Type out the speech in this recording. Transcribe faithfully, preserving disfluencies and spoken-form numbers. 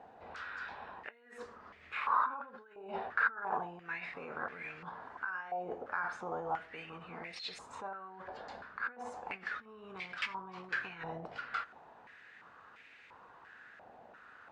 It is probably currently my favorite room. I absolutely love being in here. It's just so crisp and clean and calming, and